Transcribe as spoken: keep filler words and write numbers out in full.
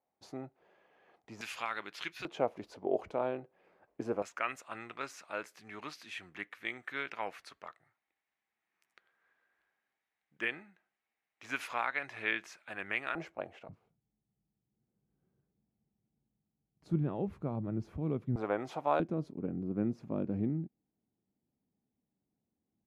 müssen. Diese Frage betriebswirtschaftlich zu beurteilen, ist etwas ganz anderes, als den juristischen Blickwinkel draufzupacken. Denn diese Frage enthält eine Menge an Sprengstoff. Zu den Aufgaben eines vorläufigen Insolvenzverwalters oder Insolvenzverwalter hin